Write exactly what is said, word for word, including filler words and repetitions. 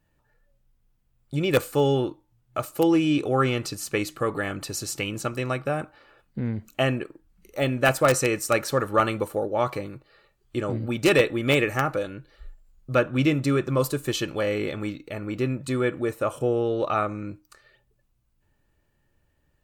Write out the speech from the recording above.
you need a full a fully oriented space program to sustain something like that. Mm. And and that's why I say it's like sort of running before walking. You know, mm. we did it, we made it happen, but we didn't do it the most efficient way, and we and we didn't do it with a whole um